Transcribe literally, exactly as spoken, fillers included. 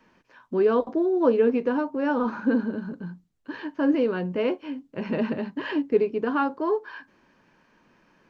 뭐 여보 이러기도 하고요. 선생님한테 그러기도 하고